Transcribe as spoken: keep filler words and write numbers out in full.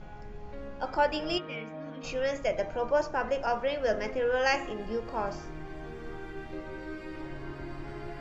Accordingly, there is no assurance that the proposed public offering will materialize in due course.